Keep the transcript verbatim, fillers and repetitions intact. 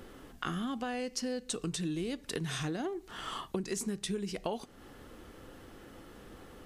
arbeitet und lebt in Halle und ist natürlich auch